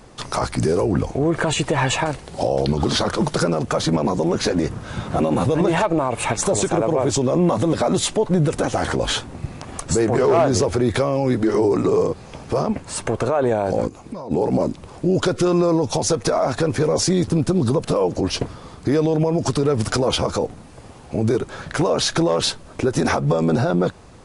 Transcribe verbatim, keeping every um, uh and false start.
تلقاها كي دايره ولا. والكاشي تاعها شحال؟ او ما نقولكش قلت لك انا الكاشي ما نهضرلكش عليه، انا نهضر لك. انا حاب نعرف شحال ستاسيك البروفيسيونال، نهضر لك على السبوت اللي درته تاع الكلاش. يبيعوه لي زافريكان ويبيعوه فاهم؟ سبوت غالي هذا. نورمال، وكانت الكونسيبت تاعه كان في راسي تمتم قضبتها وكلشي. هي نورمالمون كنت رافد كلاش هكا وندير كلاش كلاش ثلاثين حبه منها ما